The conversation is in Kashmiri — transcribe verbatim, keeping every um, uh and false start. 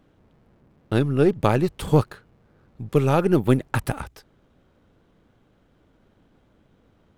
أمۍ لٲے بالہِ تھوٚکھ۔ بہٕ لاگہٕ نہٕ وۄنۍ اتھٕ اتھ۔